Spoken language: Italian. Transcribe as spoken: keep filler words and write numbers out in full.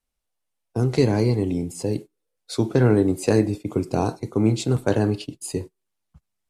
Anche Ryan e Lindsay superano le iniziali difficoltà e cominciano a fare amicizie.